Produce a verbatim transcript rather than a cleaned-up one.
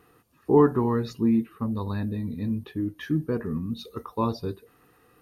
Four doors lead from the landing into two bedrooms, a closet